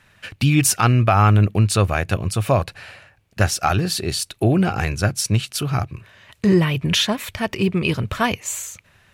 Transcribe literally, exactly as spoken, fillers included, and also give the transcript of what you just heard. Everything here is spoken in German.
Deals anbahnen und so weiter und so fort. Das alles ist ohne Einsatz nicht zu haben. Leidenschaft hat eben ihren Preis.